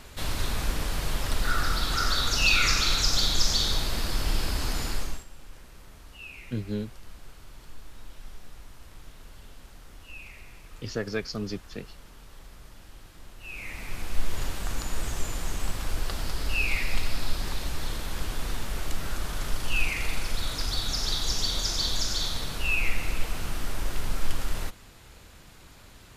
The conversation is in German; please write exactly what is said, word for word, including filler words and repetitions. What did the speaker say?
Mhm. Ich sag sechsundsiebzig.